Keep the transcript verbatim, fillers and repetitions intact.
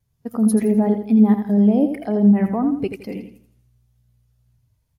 con su rival en la Lake Elmerborn Victory.